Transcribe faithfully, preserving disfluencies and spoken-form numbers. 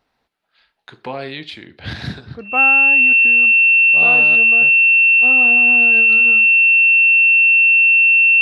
Goodbye, YouTube. Goodbye, YouTube. Bye, Bye Zoomer. Bye.